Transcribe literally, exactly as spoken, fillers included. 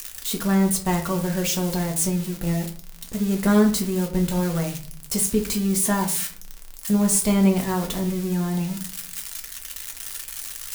She glanced back over her shoulder at Saint Hubert, but he had gone to the open doorway to speak to Youssef and was standing out under the awning.